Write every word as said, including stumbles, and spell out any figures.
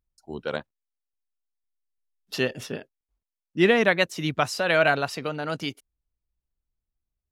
discutere. Sì, sì. Direi ragazzi di passare ora alla seconda notizia.